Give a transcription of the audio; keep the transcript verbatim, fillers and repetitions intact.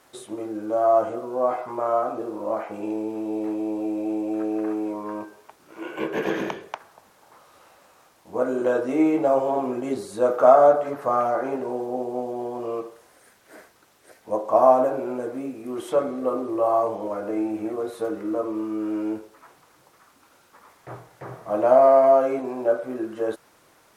بسم الله الرحمن الرحيم والذين هم للزكاة فاعلون وقال النبي صلى الله عليه وسلم ألا إن في الجسد